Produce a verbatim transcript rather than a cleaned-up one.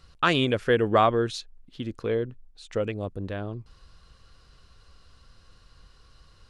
"I ain't afraid of robbers," he declared, strutting up and down.